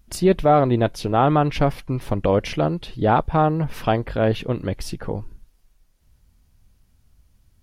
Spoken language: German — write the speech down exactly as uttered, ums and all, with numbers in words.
Qualifiziert waren die Nationalmannschaften von Deutschland, Japan, Frankreich und Mexiko.